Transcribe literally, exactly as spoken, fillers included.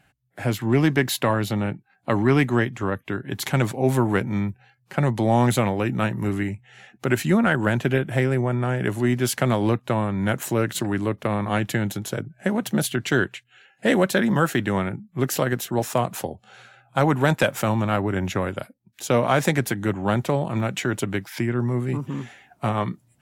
has really big stars in it, a really great director. It's kind of overwritten, kind of belongs on a late night movie. But if you and I rented it, Haley, one night, if we just kind of looked on Netflix or we looked on iTunes and said, hey, what's Mister Church? Hey, what's Eddie Murphy doing? It looks like it's real thoughtful. I would rent that film and I would enjoy that. So I think it's a good rental. I'm not sure it's a big theater movie. Mm-hmm. Um,